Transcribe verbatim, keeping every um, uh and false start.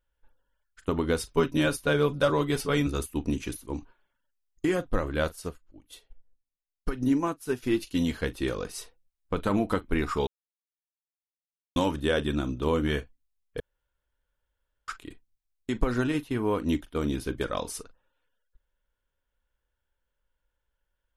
чтобы Господь не оставил в дороге своим заступничеством, и отправляться в путь. Подниматься Федьке не хотелось, потому как пришел, но в дядином доме и пожалеть его никто не забирался.